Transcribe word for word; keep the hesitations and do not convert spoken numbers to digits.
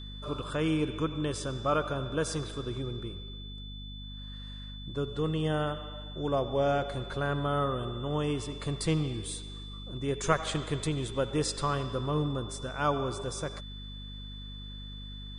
Good khair, goodness and barakah and blessings for the human being. The dunya, all our work and clamor and noise, it continues. And the attraction continues, but this time, the moments, the hours, the seconds.